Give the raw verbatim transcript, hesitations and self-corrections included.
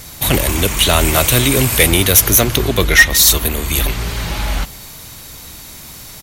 Am Wochenende planen Natalie und Benny, das gesamte Obergeschoss zu renovieren.